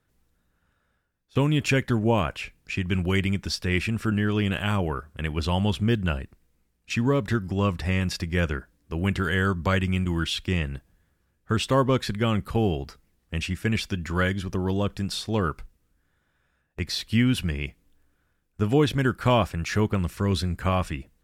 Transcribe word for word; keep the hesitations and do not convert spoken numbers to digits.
Sonia checked her watch. She'd been waiting at the station for nearly an hour, and it was almost midnight. She rubbed her gloved hands together, the winter air biting into her skin. Her Starbucks had gone cold, and she finished the dregs with a reluctant slurp. "Excuse me." The voice made her cough and choke on the frozen coffee.